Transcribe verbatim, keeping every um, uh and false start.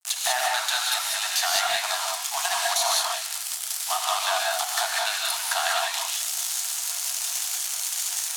മാത്രമല്ല